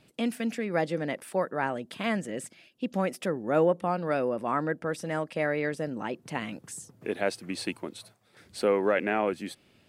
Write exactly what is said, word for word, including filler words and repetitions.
infantry regiment at Fort Riley, Kansas, he points to row upon row of armored personnel carriers and light tanks. It has to be sequenced. So right now, as you